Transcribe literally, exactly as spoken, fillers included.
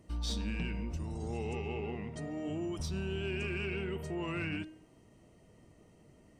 心中不禁悔。